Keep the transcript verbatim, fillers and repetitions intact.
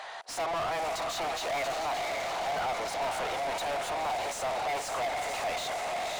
Some are only to chew to add money, and others offer in return for money some base gratification.